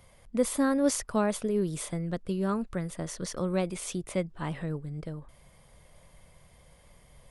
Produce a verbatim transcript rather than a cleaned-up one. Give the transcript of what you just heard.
The sun was scarcely risen, but the young princess was already seated by her window.